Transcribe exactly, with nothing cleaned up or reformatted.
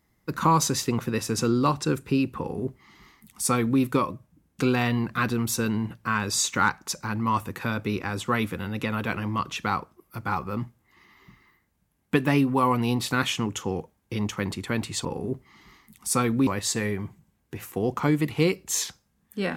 the cast listing for this, there's a lot of people. So we've got Glenn Adamson as Strat and Martha Kirby as Raven. And again, I don't know much about, about them. But they were on the international tour in twenty twenty. So we, I assume, before COVID hit. Yeah.